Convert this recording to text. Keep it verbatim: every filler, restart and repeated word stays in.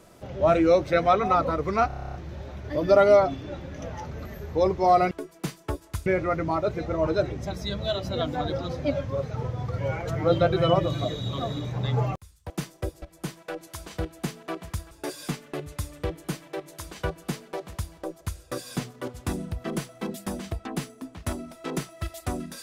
వారి యోగక్షేమాలు నా తరఫున తొందరగా కోలుకోవాలని అనేటువంటి మాట చెప్పిన వాడు జరిగింది. ట్వెల్వ్ థర్టీ తర్వాత వస్తారు.